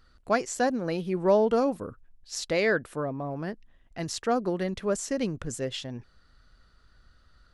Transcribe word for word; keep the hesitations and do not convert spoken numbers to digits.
Quite suddenly he rolled over, stared for a moment, and struggled into a sitting position.